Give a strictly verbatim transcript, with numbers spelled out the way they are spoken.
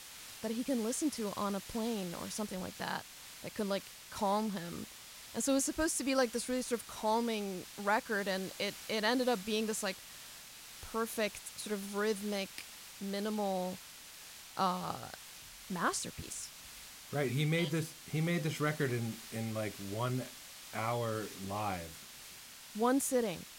that he can listen to on a plane or something like that, that could like calm him. And so it was supposed to be like this really sort of calming record, and it, it ended up being this like perfect sort of rhythmic, minimal uh, masterpiece. Right. He made this he made this record in, in like one hour live. One sitting.